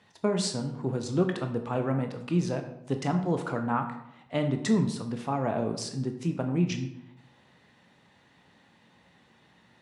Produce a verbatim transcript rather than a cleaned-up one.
The person who has looked on the Pyramid of Giza, the Temple of Karnak, and the tombs of the pharaohs in the Theban region